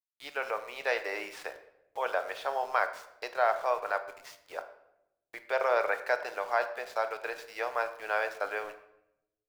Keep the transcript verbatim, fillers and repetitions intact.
Hiro lo mira y le dice: hola, me llamo Max, he trabajado con la policía. Fui perro de rescate en los Alpes, hablo tres idiomas y una vez salvé un